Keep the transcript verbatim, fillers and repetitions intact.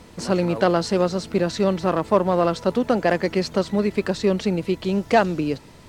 S'ha limitat les seves aspiracions de reforma de l'Estatut, encara que aquestes modificacions signifiquin canvis.